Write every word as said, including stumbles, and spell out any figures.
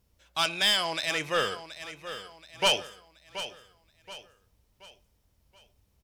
A noun and a verb. Both. Both.